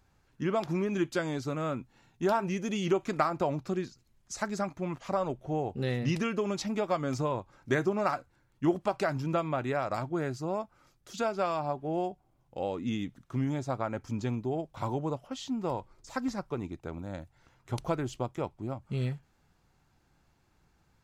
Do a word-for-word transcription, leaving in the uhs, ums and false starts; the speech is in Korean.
일반 국민들 입장에서는 야 니들이 이렇게 나한테 엉터리 사기 상품을 팔아놓고 네. 니들 돈은 챙겨가면서 내 돈은 안, 요것밖에 안 준단 말이야 라고 해서 투자자하고 어, 이 금융회사 간의 분쟁도 과거보다 훨씬 더 사기 사건이기 때문에 격화될 수밖에 없고요. 예.